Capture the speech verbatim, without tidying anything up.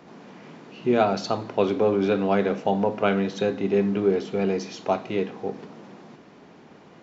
here are some possible reasons why the former Prime Minister didn't do as well as his party had hoped